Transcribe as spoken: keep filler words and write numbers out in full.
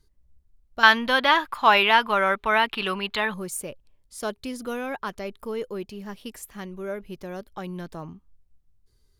পাণ্ডদাহ খইৰাগড়ৰ পৰা কিলোমিটাৰ হৈছে ছত্তীশগড়ৰ আটাইতকৈ ঐতিহাসিক স্থানবোৰৰ ভিতৰত অন্যতম।